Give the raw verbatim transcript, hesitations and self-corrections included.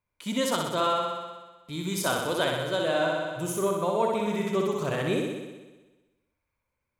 कितें सांगता? टीव्ही सारको जायना जाल्यार दुसरो नवो टीव्ही दितलो तूं खऱ्यांनी?